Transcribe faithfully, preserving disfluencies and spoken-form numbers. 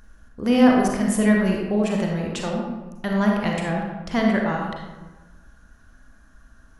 Leah was considerably older than Rachel, and like Edra, tender-eyed.